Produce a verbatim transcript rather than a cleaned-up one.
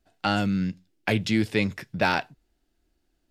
um, I do think that